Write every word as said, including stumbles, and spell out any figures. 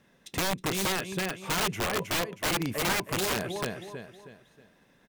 eighteen percent, Hydro up eighty-five percent.